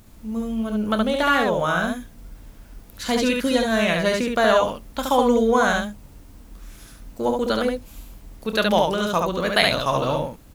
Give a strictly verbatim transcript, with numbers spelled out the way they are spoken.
มึงมันมันไม่ได้หรอวะใช้ชีวิตคือยังไงอ่ะใช้ชีวิตไปแล้วถ้าเขารู้อ่ะกูว่ากูจะไม่กูจะบอกเลิกเขากูจะไม่แต่งกับเขาแล้ว